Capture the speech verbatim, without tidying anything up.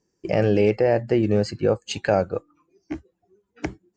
and later at the University of Chicago.